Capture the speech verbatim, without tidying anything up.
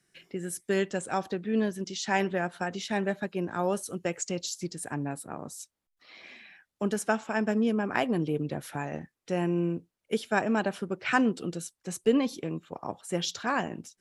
Dieses Bild, dass auf der Bühne sind die Scheinwerfer, die Scheinwerfer gehen aus und Backstage sieht es anders aus. Und das war vor allem bei mir in meinem eigenen Leben der Fall, denn ich war immer dafür bekannt und das, das bin ich irgendwo auch, sehr strahlend.